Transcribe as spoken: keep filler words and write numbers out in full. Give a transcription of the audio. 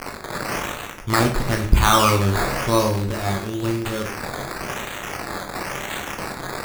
Lights and power was pulled at Windsor